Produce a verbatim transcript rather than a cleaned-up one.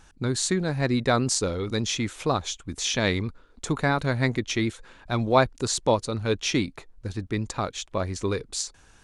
No sooner had he done so than she flushed with shame, took out her handkerchief, and wiped the spot on her cheek that had been touched by his lips.